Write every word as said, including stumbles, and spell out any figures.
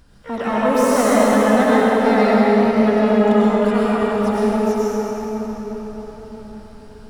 I'd always said